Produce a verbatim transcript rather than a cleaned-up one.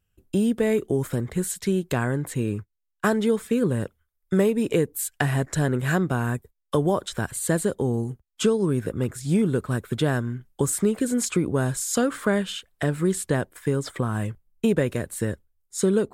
eBay Authenticity Guarantee. And you'll feel it. Maybe it's a head-turning handbag, a watch that says it all, jewelry that makes you look like the gem, or sneakers and streetwear so fresh every step feels fly. eBay gets it. So look